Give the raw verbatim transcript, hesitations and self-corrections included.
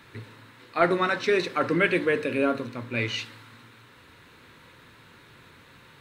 اډو معنی چې اتوماتیک به تغیرات ورته اپلای شي